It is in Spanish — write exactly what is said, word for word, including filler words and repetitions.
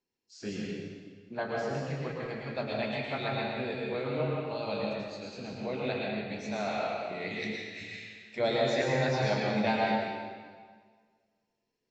Sí. La cuestión es que, por ejemplo, también aquí para la gente del pueblo, no de Valencia, si estás en el pueblo, la gente piensa que, que Valencia es una ciudad muy grande.